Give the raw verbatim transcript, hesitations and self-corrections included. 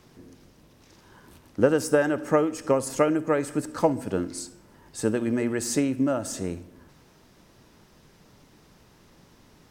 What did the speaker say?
Let us then approach God's throne of grace with confidence so that we may receive mercy